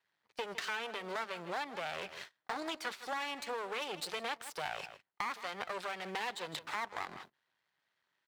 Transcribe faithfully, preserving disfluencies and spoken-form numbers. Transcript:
Being kind and loving one day, only to fly into a rage the next day, often over an imagined problem.